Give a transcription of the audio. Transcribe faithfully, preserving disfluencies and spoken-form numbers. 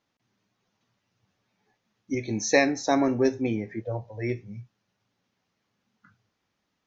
You can send someone with me if you don't believe me.